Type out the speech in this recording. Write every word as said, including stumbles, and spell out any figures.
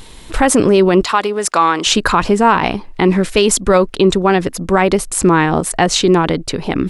Presently, when Toddy was gone, she caught his eye, and her face broke into one of its brightest smiles as she nodded to him.